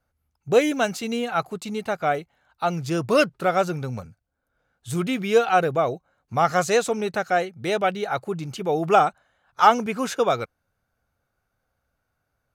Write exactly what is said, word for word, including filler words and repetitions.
बै मानसिनि आखुथिनि थाखाय आं जोबोद रागा जोंदोंमोन। जुदि बियो आरोबाव माखासे समनि थाखाय बेबादि आखु दिन्थिबावोब्ला आं बिखौ सोबागोन।